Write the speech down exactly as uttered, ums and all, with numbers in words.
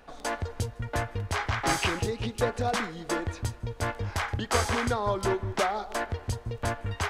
You can take it, better leave it, because we now look back.